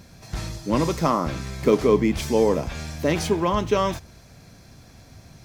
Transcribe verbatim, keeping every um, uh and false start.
One of a kind, Cocoa Beach, Florida. Thanks for Ron John